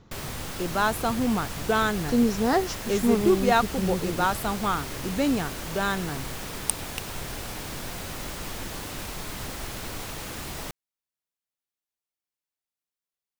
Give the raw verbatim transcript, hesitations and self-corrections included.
Ebasa huma Ghana. Ты не знаешь, почему вы не Yakubo Ebasa hua Ibenya Ghana.